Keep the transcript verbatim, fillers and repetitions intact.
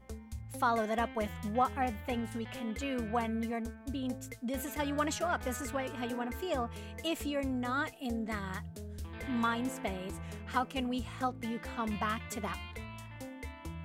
follow that up with what are the things we can do when you're being, this is how you want to show up, this is what, how you want to feel. If you're not in that mind space, how can we help you come back to that